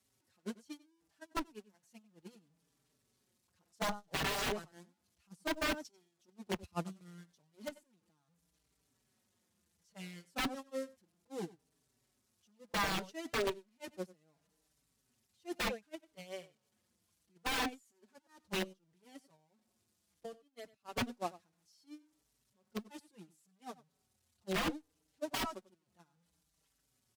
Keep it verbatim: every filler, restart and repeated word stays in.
가르친 한국인 학생들이 가장 어려워하는 다섯 가지 중국어 발음을 정리했습니다. 제 설명을 듣고 중국어 쉐도잉 해보세요. 쉐도잉 할 때 디바이스 하나 더 준비해서 본인의 발음과 같이 접근할 수 있으면 더욱 효과적입니다.